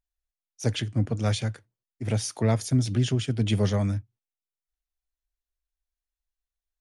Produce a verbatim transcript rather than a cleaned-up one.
zakrzyknął Podlasiak i wraz z kulawcem zbliżył się do dziwożony.